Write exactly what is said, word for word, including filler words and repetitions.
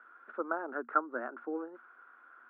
If a man had come there and fallen...